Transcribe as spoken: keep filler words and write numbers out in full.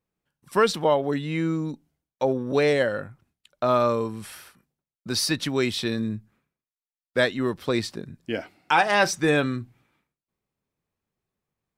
First of all, were you aware of the situation that you were placed in? Yeah. I asked them